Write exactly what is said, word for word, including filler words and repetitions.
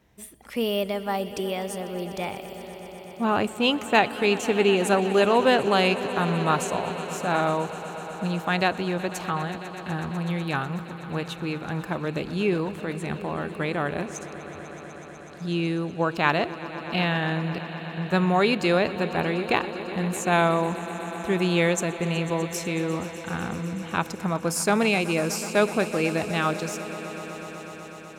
creative ideas every day? Well, I think that creativity is a little bit like a muscle. So when you find out that you have a talent um, when you're young, which we've uncovered that you, for example, are a great artist, you work at it, and the more you do it, the better you get. And so through the years, I've been able to um, have to come up with so many ideas so quickly that now it just